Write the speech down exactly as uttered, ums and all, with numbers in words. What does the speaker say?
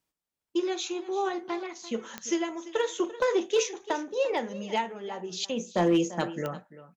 y la llevó al palacio. Se la mostró a sus padres, que ellos también admiraron la belleza de esa flor.